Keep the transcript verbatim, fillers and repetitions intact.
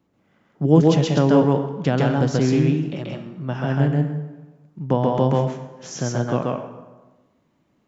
Worcester Road, Jalan Berseri, and Mahanan Both Synagogue.